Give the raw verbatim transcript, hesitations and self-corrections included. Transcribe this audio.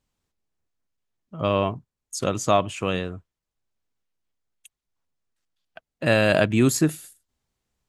اه، سؤال صعب شوية ده. آه، أبي يوسف